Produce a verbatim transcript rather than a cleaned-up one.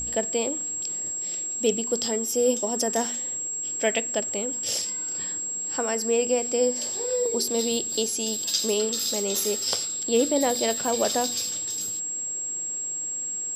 करते हैं, बेबी को ठंड से बहुत ज़्यादा प्रोटेक्ट करते हैं। हम अजमेर गए थे, उसमें भी एसी में मैंने इसे यही पहना के रखा हुआ था।